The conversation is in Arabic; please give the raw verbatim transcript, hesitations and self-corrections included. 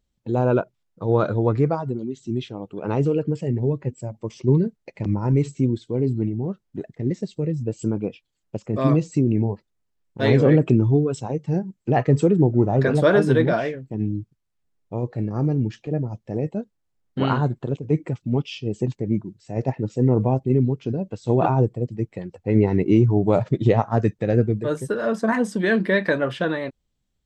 لا لا لا، هو هو جه بعد ما ميسي مشي على طول. انا عايز اقول لك مثلا ان هو كان ساعه برشلونه كان معاه ميسي وسواريز ونيمار. لا كان لسه سواريز بس ما جاش، بس كان في اه. ميسي ونيمار. انا عايز ايوه اقول ايوه. لك ان هو ساعتها، لا كان سواريز موجود. عايز كان اقول لك سواريز اول رجع، ماتش ايوه. كان، اه كان عمل مشكله مع الثلاثه، امم. وقعد الثلاثه دكه في ماتش سيلتا فيجو. ساعتها احنا خسرنا اربعة اتنين الماتش ده، بس هو قعد الثلاثه دكه. انت فاهم يعني ايه هو يقعد الثلاثه دول دكه؟ بس بس انا حاسس بيعمل كده كان روشانه يعني.